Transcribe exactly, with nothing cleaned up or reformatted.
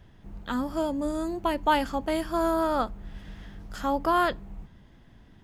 เอาเหอะมึงปล่อยปล่อยเขาไปเหอะเขาก็